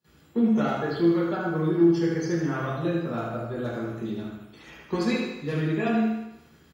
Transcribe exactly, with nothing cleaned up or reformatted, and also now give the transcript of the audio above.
puntate sul rettangolo di luce che segnava l'entrata della cantina. Così gli americani